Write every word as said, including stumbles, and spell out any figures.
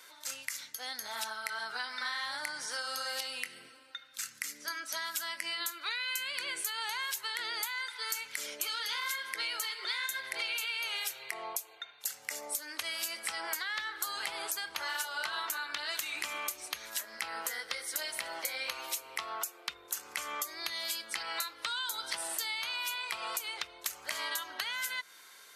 But now we're miles away. Sometimes I couldn't breathe so effortlessly. You left me with nothing. Someday you took my voice, the power of my melodies. I knew that this was the day. And then you took my phone to say that I'm better.